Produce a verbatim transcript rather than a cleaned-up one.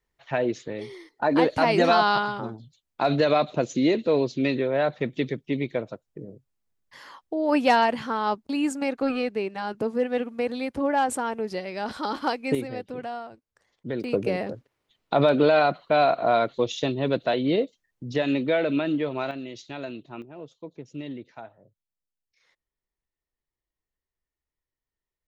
अट्ठाईस है। अगर अब अट्ठाईस, जब आप, हाँ। हाँ, अब जब आप फंसिए तो उसमें जो है आप फिफ्टी फिफ्टी भी कर सकते हो। ओ यार, हाँ प्लीज मेरे को ये देना, तो फिर मेरे मेरे लिए थोड़ा आसान हो जाएगा। हाँ, आगे से ठीक है, मैं ठीक, थोड़ा। बिल्कुल ठीक है। बिल्कुल। अब अगला आपका क्वेश्चन है, बताइए, जनगण मन जो हमारा नेशनल एंथम है उसको किसने लिखा है?